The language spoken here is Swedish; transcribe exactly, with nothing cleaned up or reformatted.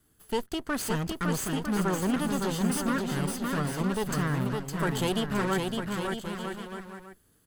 fifty percent on the Sleep Number limited edition smart beds for a limited time. For J D Power, J D Power,